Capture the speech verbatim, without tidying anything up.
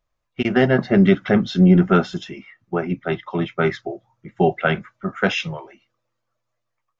He then attended Clemson University, where he played college baseball before playing professionally.